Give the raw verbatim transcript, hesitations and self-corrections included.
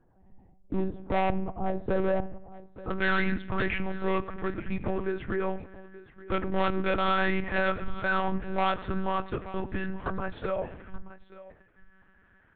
is from Isaiah, a very inspirational book for the people of Israel, but one that I have found lots and lots of hope in for myself.